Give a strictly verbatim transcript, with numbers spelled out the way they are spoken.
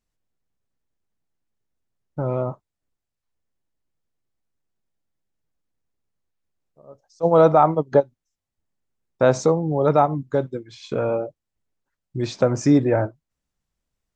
اه. تحسهم ولاد عم بجد. تحسهم ولاد عم بجد، مش مش تمثيل يعني.